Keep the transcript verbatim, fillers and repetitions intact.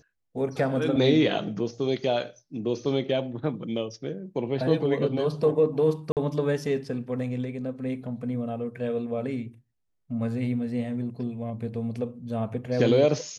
और क्या अरे मतलब। नहीं यार, दोस्तों में क्या, दोस्तों में क्या बनना, उसमें अरे प्रोफेशनल थोड़ी वो करना है दोस्तों को, दोस्त तो मतलब वैसे चल पड़ेंगे, लेकिन अपने एक कंपनी बना लो ट्रैवल वाली, मजे ही मजे हैं बिल्कुल वहां पे तो, मतलब जहाँ पे चलो ट्रैवल। यार,